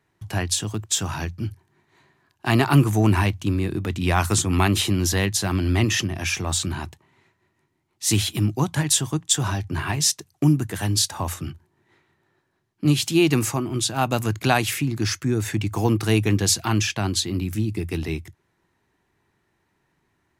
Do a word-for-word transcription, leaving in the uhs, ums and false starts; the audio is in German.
Teil zurückzuhalten. Eine Angewohnheit, die mir über die Jahre so manchen seltsamen Menschen erschlossen hat. Sich im Urteil zurückzuhalten heißt unbegrenzt hoffen. Nicht jedem von uns aber wird gleich viel Gespür für die Grundregeln des Anstands in die Wiege gelegt.